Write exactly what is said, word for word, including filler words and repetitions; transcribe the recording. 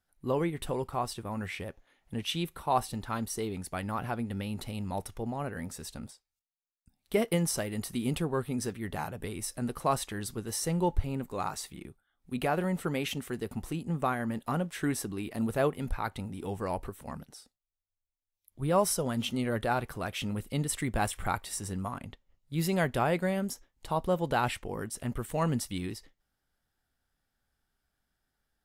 Lower your total cost of ownership and achieve cost and time savings by not having to maintain multiple monitoring systems. Get insight into the interworkings of your database and the clusters with a single pane of glass view. We gather information for the complete environment unobtrusively and without impacting the overall performance. We also engineer our data collection with industry best practices in mind. Using our diagrams, top-level dashboards, and performance views,